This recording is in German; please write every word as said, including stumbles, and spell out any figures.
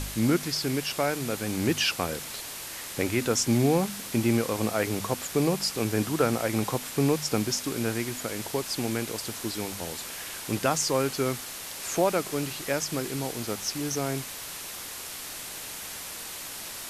möglichst viel mitschreiben, weil wenn ihr mitschreibt, dann geht das nur, indem ihr euren eigenen Kopf benutzt. Und wenn du deinen eigenen Kopf benutzt, dann bist du in der Regel für einen kurzen Moment aus der Fusion raus. Und das sollte vordergründig erstmal immer unser Ziel sein.